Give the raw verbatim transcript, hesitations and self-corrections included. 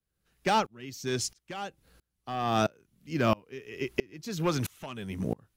got racist, got, uh, you know, it, it, it just wasn't fun anymore.